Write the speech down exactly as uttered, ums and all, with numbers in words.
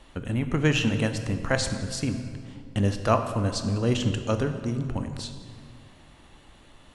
of any provision against the impressment of semen, and its doubtfulness in relation to other leading points.